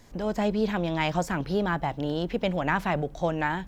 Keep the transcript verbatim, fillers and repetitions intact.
โดใจพี่ทำยังไงเขาสั่งพี่มาแบบนี้พี่เป็นหัวหน้าฝ่ายบุคคลนะ